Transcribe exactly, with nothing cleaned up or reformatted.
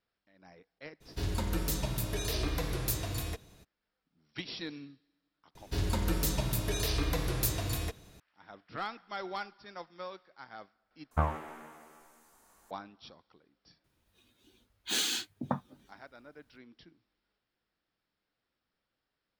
and I ate. Vision accomplished. I have drank my one tin of milk. I have eaten one chocolate. I had another dream too.